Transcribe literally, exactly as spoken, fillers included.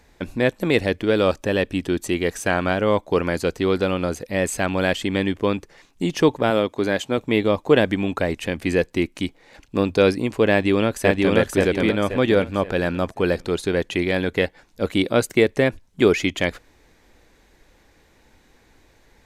Mert nem érhető el a telepítő cégek számára a kormányzati oldalon az elszámolási menüpont, így sok vállalkozásnak még a korábbi munkáit sem fizették ki, mondta az Inforádiónak szeptember közepén a Magyar Napelem Napkollektor Szövetség elnöke, aki azt kérte, gyorsítsák